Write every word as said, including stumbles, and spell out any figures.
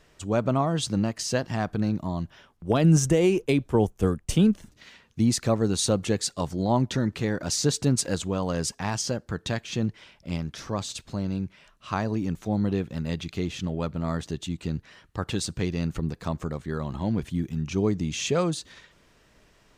Webinars, the next set happening on Wednesday, April thirteenth. These cover the subjects of long-term care assistance as well as asset protection and trust planning. Highly informative and educational webinars that you can participate in from the comfort of your own home. If you enjoy these shows,